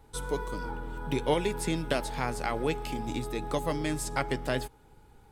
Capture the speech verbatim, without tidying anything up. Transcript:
spoken. The only thing that has awakened is the government's appetite